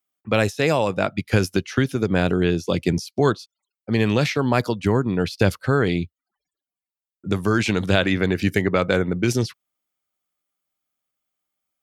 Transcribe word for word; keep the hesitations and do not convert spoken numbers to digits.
But I say all of that because the truth of the matter is, like in sports, I mean, unless you're Michael Jordan or Steph Curry, the version of that, even if you think about that in the business,